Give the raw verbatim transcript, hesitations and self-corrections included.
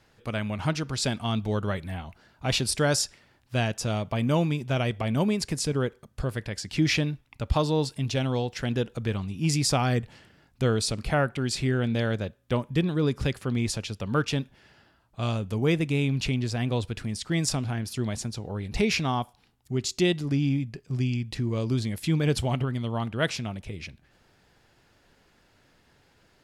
but I'm one hundred percent on board right now. I should stress that uh, by no me- that I by no means consider it perfect execution. The puzzles in general trended a bit on the easy side. There are some characters here and there that don't didn't really click for me, such as the merchant. Uh, the way the game changes angles between screens sometimes threw my sense of orientation off, which did lead lead to uh, losing a few minutes wandering in the wrong direction on occasion.